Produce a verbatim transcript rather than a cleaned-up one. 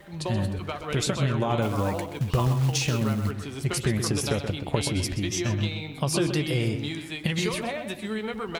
There's certainly a lot of like bone-chilling experiences throughout the course of this piece. And also did a interview. Show of hands if you remember